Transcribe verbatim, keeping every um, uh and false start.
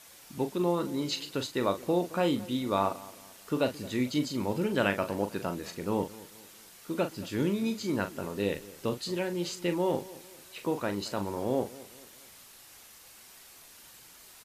僕の認識としては公開日はくがつじゅういちにちに戻るんじゃないかと思ってたんですけど、くがつじゅうににちになったので、どちらにしても非公開にしたものを